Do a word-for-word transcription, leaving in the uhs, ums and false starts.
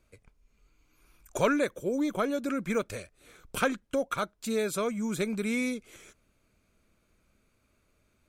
권례 고위 관료들을 비롯해 팔도 각지에서 유생들이